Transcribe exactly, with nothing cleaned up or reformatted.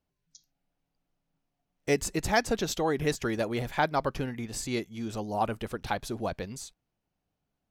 It's it's had such a storied history that we have had an opportunity to see it use a lot of different types of weapons.